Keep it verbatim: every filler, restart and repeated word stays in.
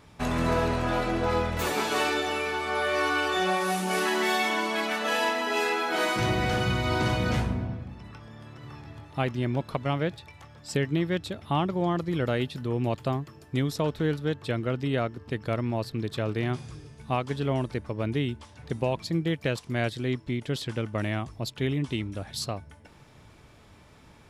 ਅੱਜ ਦੀਆਂ ਮੁੱਖ ਖਬਰਾਂ ਵਿੱਚ ਸਿਡਨੀ ਵਿੱਚ ਆਂਢ ਗੁਆਂਢ ਦੀ ਲੜਾਈ 'ਚ ਦੋ ਮੌਤਾਂ, ਨਿਊ ਸਾਊਥ ਵੇਲਜ਼ ਵਿੱਚ ਜੰਗਲ ਦੀ ਅੱਗ ਤੇ ਗਰਮ ਮੌਸਮ ਦੇ ਚੱਲਦਿਆਂ ਅੱਗ ਜਲਾਉਣ ਤੇ ਪਾਬੰਦੀ ਤੇ ਬਾਕਸਿੰਗ ਡੇ ਟੈਸਟ ਮੈਚ ਲਈ ਪੀਟਰ ਸਿਡਲ ਬਣਿਆ ਆਸਟ੍ਰੇਲੀਅਨ ਟੀਮ ਦਾ ਹਿੱਸਾ।